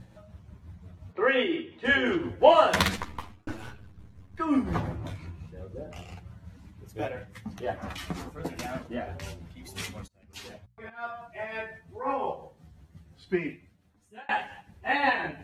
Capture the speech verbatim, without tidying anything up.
Three, two, one. Go. It's better. Yeah. Further down. Yeah. Keeps it more stable. Yeah. Up and roll. Speed. Set and